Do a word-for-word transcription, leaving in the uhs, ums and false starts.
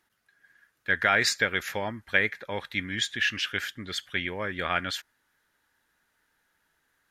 Der Geist der Reform prägt auch die mystischen Schriften des Prior Johannes.